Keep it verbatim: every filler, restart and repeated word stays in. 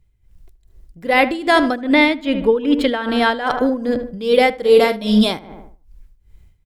Grady दा मन्नना ऐ जे गोली चलाने आह्ला हून नेड़ै त्रेड़ै नेईं ऐ।